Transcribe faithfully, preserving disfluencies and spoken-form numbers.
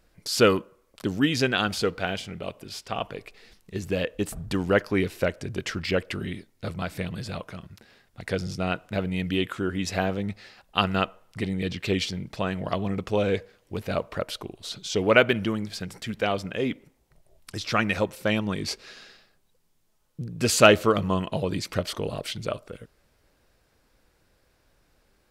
So the reason I'm so passionate about this topic is that it's directly affected the trajectory of my family's outcome. My cousin's not having the N B A career he's having. I'm not getting the education playing where I wanted to play without prep schools. So what I've been doing since two thousand eight is trying to help families decipher among all these prep school options out there.